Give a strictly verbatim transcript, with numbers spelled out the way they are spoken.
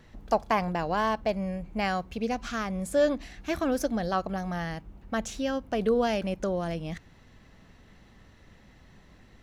ตกแต่งแบบว่าเป็นแนวพิพิธภัณฑ์ซึ่งให้ความรู้สึกเหมือนเรากำลังมามาเที่ยวไปด้วยในตัวอะไรเงี้ย